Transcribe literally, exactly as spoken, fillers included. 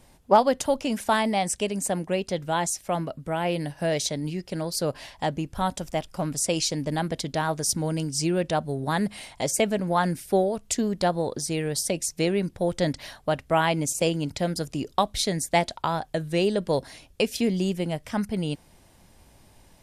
While we're talking finance, getting some great advice from Brian Hirsch, and you can also uh, be part of that conversation. The number to dial this morning, zero one one, seven one four, two zero zero six. Very important what Brian is saying in terms of the options that are available if you're leaving a company.